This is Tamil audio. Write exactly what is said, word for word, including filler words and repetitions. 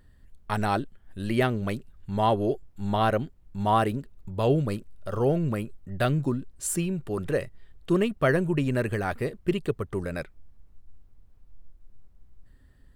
அனால், லியாங்மை, மாவோ, மாரம், மாரிங், பௌமை, ரோங்மை, டங்குல், ஸீம் போன்ற துணை பழங்குடியினர்களாக பிரிக்கப்பட்டுள்ளனர்.